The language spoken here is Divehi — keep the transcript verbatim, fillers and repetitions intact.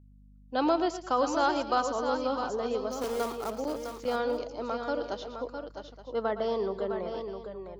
ނަމަވެސް ކައުސާހިބާ ޞައްލަﷲ ޢަލައިހި ވަސައްލަމް އަބޫ ސުފްޔާނުގެ އެ މަކަރު ތަށަކު ވެ ވަޑައެއް ނުގަންނެވެ